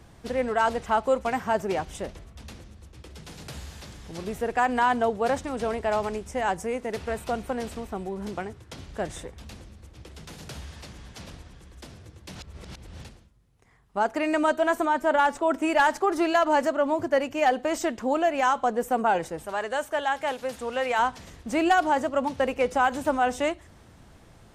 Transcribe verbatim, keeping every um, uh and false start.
મંત્રી અનુરાગ ઠાકુર પણ હાજરી આપશે. મોદી સરકારના નવ વર્ષની ઉજવણી કરવાની છે આજે, ત્યારે પ્રેસ કોન્ફરન્સનું સંબોધન પણ કરશે. વાત કરીને મહત્વના સમાચાર રાજકોટથી. રાજકોટ જિલ્લા ભાજપ પ્રમુખ તરીકે અલ્પેશ ઢોલરિયા પદ સંભાળશે. સવારે દસ કલાકે અલ્પેશ ઢોલરિયા જિલ્લા ભાજપ પ્રમુખ તરીકે ચાર્જ સંભાળશે.